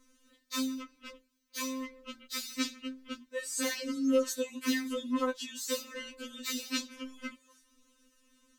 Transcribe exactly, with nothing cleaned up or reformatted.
They say the looks don't care for much, you say they can leave.